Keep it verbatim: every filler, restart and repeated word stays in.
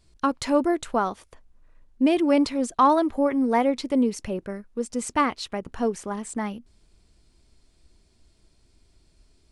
October twelfth. Midwinter's all-important letter to the newspaper was dispatched by the post last night.